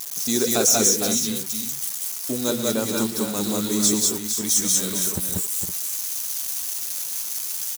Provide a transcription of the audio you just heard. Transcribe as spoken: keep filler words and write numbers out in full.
ir hacia allí, un almirante otomano le hizo prisionero.